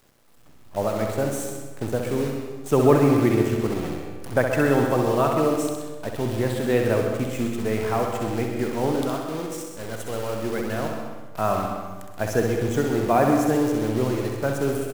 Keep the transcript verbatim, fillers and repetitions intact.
All that makes sense, conceptually? So what are the ingredients you're putting in? Bacterial and fungal inoculants. I told you yesterday that I would teach you today how to make your own inoculants, and that's what I want to do right now. Um, I said you can certainly buy these things, and they're really inexpensive.